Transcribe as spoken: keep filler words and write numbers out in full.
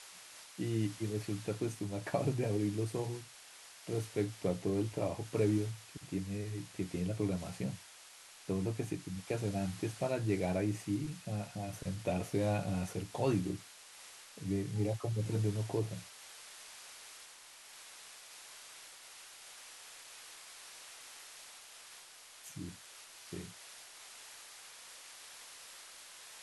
Y, y resulta, pues tú me acabas de abrir los ojos respecto a todo el trabajo previo que tiene, que tiene la programación. Todo lo que se tiene que hacer antes para llegar ahí sí a, a sentarse a, a hacer códigos. Ve- Mira cómo aprende uno cosas. Sí, sí.